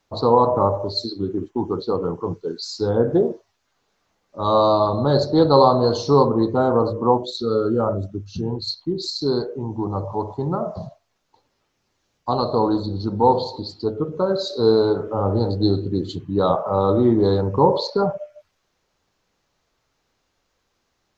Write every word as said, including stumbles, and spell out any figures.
savu ārkārtas izglītības kultūras jautājumu komitejas sēdi. Mēs piedalāmies šobrīd Aivars Broks, Jānis Dubšinskis, Inguna Kokina, Anatolijs Gžibovskis ceturtais, viens, divi, trīs, jā, Līvija Jankovska,